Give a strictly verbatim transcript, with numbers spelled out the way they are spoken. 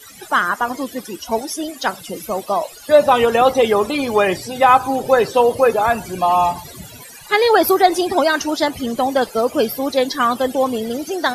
法帮助自己重新掌权收购。院长有了解有立委施压部会收贿的案子吗？韩立委苏震清同样出身屏东的阁揆苏贞昌跟多名民进党